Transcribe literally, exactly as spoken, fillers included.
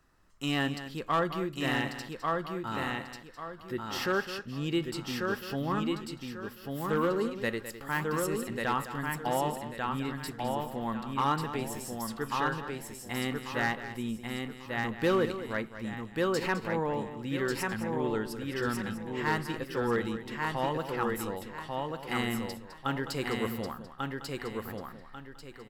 And he argued that he argued uh, that the church needed to be reformed, needed to be reformed thoroughly, that its practices and doctrines all needed to be reformed on the basis of Scripture, and that the and that nobility, right, the nobility, temporal leaders and rulers of Germany had the authority to call a council, call a council, and undertake a reform, undertake a reform, undertake a